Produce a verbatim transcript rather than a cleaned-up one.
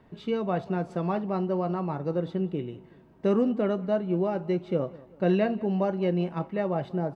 अध्यक्षीय भाषणात समाज बांधवांना मार्गदर्शन केले। तरुण तडफदार युवा अध्यक्ष कल्याण कुंभार यांनी आपल्या भाषणात